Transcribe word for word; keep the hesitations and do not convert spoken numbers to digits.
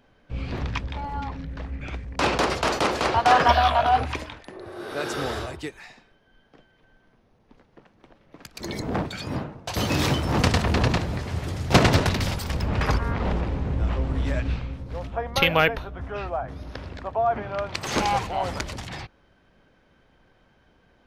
That's more like it. Not over yet. Team wipe. Surviving earns deployment.